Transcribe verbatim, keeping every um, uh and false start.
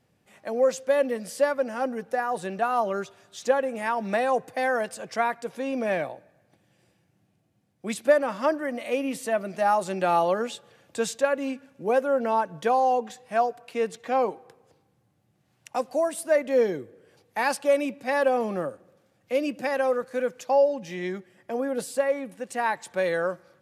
And we're spending seven hundred thousand dollars studying how male parrots attract a female. We spent one hundred eighty-seven thousand dollars to study whether or not dogs help kids cope. Of course they do. Ask any pet owner. Any pet owner could have told you, and we would have saved the taxpayer